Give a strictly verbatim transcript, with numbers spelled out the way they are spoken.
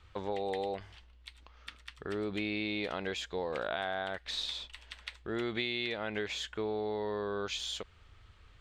Ruby underscore axe, Ruby underscore